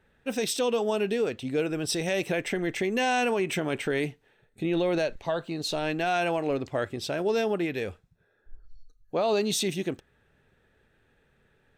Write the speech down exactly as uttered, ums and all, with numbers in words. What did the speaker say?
If they still don't want to do it, do you go to them and say, hey, can I trim your tree? No, I don't want you to trim my tree. Can you lower that parking sign? No, I don't want to lower the parking sign. Well, then what do you do? Well, then you see if you can